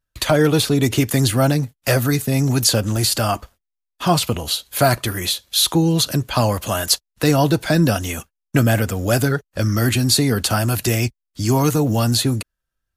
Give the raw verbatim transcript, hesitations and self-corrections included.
tirelessly to keep things running, everything would suddenly stop. Hospitals, factories, schools, and power plants, they all depend on you. No matter the weather, emergency, or time of day, you're the ones who